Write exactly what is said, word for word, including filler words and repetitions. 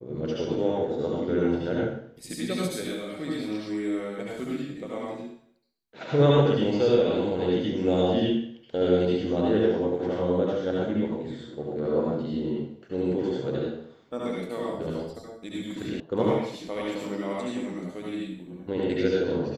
heu, match retour concernant le final. Et c'est bizarre parce que la dernière fois, ils ont joué euh, mercredi et pas mardi. Ouais, en fait, ils font ça, par exemple, on a l'équipe du mardi, heu, l'équipe du mardi, elle joue le prochain match mercredi pour pour qu'on avoir une petite plus longue pause, on va dire. Ah, d'accord, c'est pour ça. Et du coup, c'est Comment? si par exemple, ils ont joué mardi, ils vont jouer mercredi, du coup. Oui, exactement.